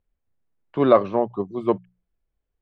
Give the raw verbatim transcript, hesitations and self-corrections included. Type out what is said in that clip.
Tout l'argent que vous